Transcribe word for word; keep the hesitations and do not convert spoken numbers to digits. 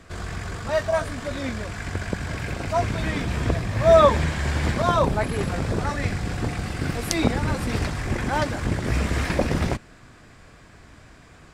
Vai atrás um bocadinho. Só um bocadinho. Oh! Oh! Para aqui, para ali. Assim, anda assim. Anda.